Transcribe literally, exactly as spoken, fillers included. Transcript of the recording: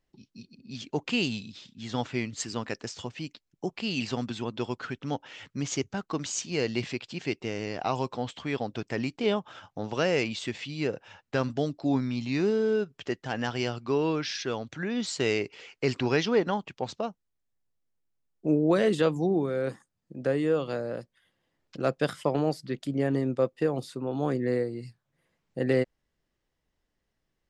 i- i- OK, ils ils ont fait une saison catastrophique. OK, ils ont besoin de recrutement, mais c'est pas comme si euh, l'effectif était à reconstruire en totalité, hein. En vrai, il suffit euh, d'un bon coup au milieu, peut-être un arrière gauche en plus, et, et le tour est joué, non? Tu penses pas? Ouais, j'avoue. euh, d'ailleurs, euh, la performance de Kylian Mbappé en ce moment, il est, elle est